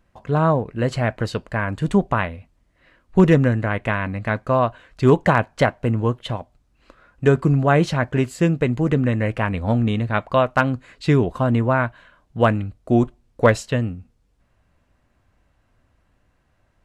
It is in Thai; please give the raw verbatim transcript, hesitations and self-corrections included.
บอกเล่าและแชร์ประสบการณ์ทั่วๆไปผู้ดำเนินรายการนะครับก็ถือโอกาสจัดเป็นเวิร์กช็อปโดยคุณไว้ชากฤษซึ่งเป็นผู้ดำเนินรายการในห้องนี้นะครับก็ตั้งชื่อหัวข้อนี้ว่า One Good Question